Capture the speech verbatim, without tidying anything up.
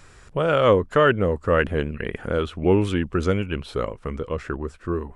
"Well, Cardinal," cried Henry, as Wolsey presented himself and the usher withdrew.